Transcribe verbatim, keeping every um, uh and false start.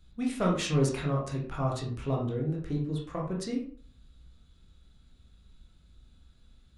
We functionaries cannot take part in plundering the people's property.